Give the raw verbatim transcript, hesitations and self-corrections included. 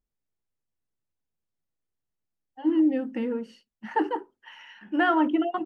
Ai, meu Deus. Não, aqui não